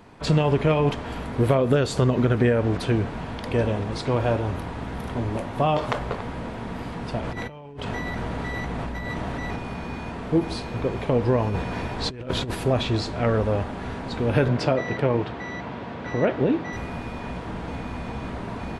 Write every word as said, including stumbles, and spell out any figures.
To know the code. Without this, they're not going to be able to get in. Let's go ahead and unlock that. Type the code. Oops, I've got the code wrong. See, it actually flashes error there. Let's go ahead and type the code correctly.